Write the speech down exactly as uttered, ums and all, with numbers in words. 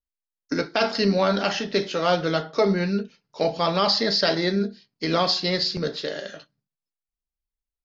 Le patrimoine architectural de la commune comprend l'ancien Saline et l'ancien cimetière.